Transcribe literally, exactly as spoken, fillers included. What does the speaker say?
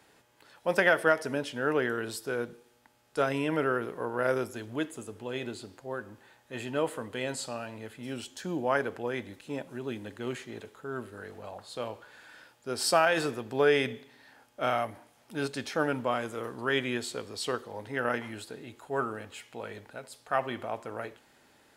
One thing I forgot to mention earlier is the diameter, or rather the width of the blade, is important. As you know from bandsawing, if you use too wide a blade, you can't really negotiate a curve very well. So the size of the blade um, is determined by the radius of the circle. And here I used a quarter inch blade. That's probably about the right